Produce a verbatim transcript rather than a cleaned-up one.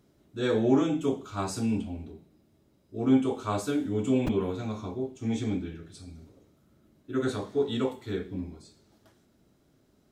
내 오른쪽 가슴 정도, 오른쪽 가슴 요 정도라고 생각하고 중심은 늘 이렇게 잡는 거야. 이렇게 잡고 이렇게 보는 거지.